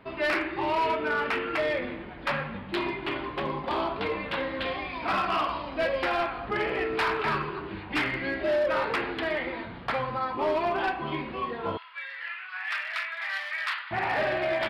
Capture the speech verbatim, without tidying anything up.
All night today, just to keep you from walking away. Come on, let your friends even if I can stand, 'cause I'm gonna keep you. Hey!